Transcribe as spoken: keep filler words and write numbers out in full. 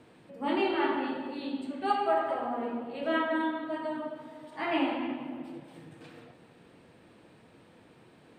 ધ્વનિમાંથી ઈ છૂટો પડતો હોય એવા નામપદો અને